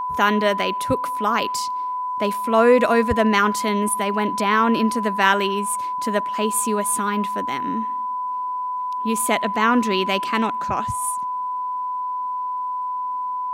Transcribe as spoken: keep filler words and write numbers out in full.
thunder, they took flight. They flowed over the mountains. They went down into the valleys to the place you assigned for them. You set a boundary they cannot cross.